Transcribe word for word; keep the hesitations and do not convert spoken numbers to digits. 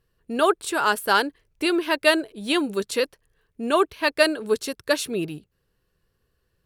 نوٚٹ چھُ آسان تِم ہٮ۪کن یِم وٕچھِتھ نوٚٹ ہٮ۪کن وٕچھِتھ کشمیٖری۔